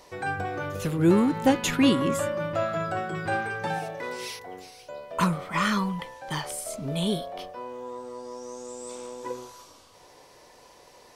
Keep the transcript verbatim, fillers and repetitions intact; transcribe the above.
through the trees, around the snake.